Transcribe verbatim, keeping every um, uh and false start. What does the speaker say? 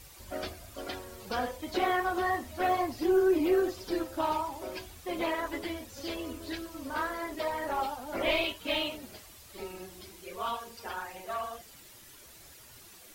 But the gentlemen friends who used to call, they never did seem to mind at all. They came to you on side off.